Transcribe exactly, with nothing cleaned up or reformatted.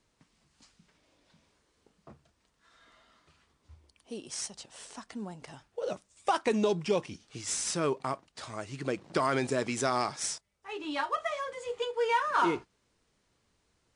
He is such a fucking wanker. What a fucking knob jockey. He's so uptight, he could make diamonds out of his arse. Hey, dear, what the hell does he think we are? Yeah.